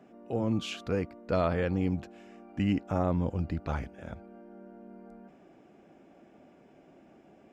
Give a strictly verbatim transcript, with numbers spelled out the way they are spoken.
und streckt daher, nehmt die Arme und die Beine.